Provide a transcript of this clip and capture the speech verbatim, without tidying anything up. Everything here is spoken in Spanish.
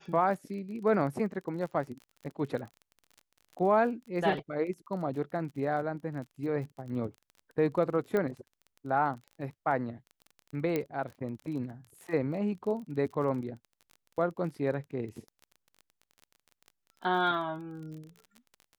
Fácil y, bueno, sí, entre comillas fácil. Escúchala. ¿Cuál es el Dale. país con mayor cantidad de hablantes nativos de español? Te doy cuatro opciones. La A, España. B, Argentina. C, México. D, Colombia. ¿Cuál consideras que es? Am,